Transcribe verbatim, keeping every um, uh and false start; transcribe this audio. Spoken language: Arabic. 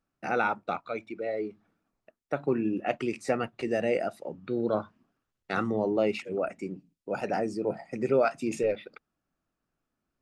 القلعة بتاع قايتباي، تاكل أكلة سمك كده رايقة في قدورة. يا عم والله شوقتني، واحد عايز يروح دلوقتي يسافر.